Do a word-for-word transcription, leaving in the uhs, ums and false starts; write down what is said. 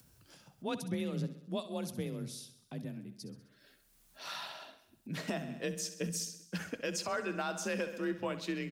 What's Baylor's what what is Baylor's identity too? Man, it's it's it's hard to not say a three-point shooting